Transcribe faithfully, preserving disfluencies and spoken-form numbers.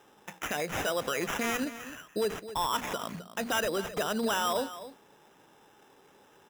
Nice celebration was awesome. I thought it was done well.